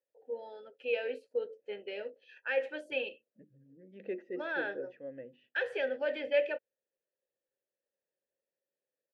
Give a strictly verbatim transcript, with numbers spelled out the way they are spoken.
com no que eu escuto, entendeu? Aí, tipo assim... E o que, que você mano, escuta ultimamente? Assim, eu não vou dizer que eu